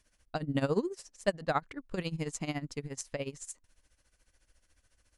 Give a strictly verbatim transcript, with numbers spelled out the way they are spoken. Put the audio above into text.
"A nose?" said the doctor, putting his hand to his face.